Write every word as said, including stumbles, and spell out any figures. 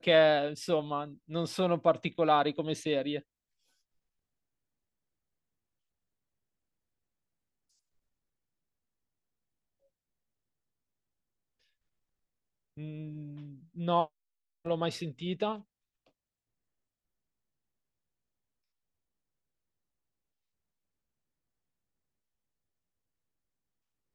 che insomma non sono particolari come serie. Mm, no, non l'ho mai sentita.